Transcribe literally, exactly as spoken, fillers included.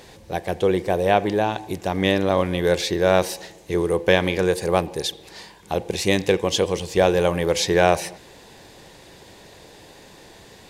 la Católica de Ávila y también la Universidad Europea Miguel de Cervantes, al presidente del Consejo Social de la Universidad